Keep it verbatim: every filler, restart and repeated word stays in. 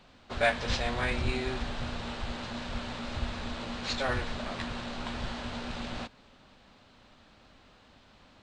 back the same way you started from.